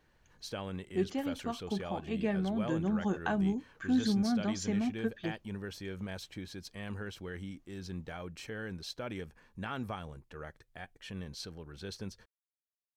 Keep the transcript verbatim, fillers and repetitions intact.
Le territoire comprend également de nombreux hameaux plus ou moins densément peuplés. At University of Massachusetts Amherst, where he is endowed chair in the study of nonviolent direct action and civil resistance.